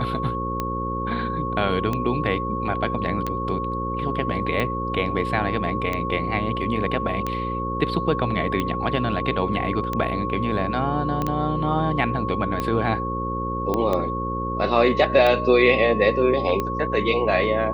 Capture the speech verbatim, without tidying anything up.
Ờ đúng đúng thiệt, mà phải công nhận là tụi tụi các bạn trẻ càng về sau này các bạn càng càng hay á, kiểu như là các bạn tiếp xúc với công nghệ từ nhỏ cho nên là cái độ nhạy của các bạn kiểu như là nó nó nó nó nhanh hơn tụi mình hồi xưa ha. Đúng rồi. Mà thôi chắc ờ, tôi để tôi hẹn sắp xếp thời gian lại, ờ,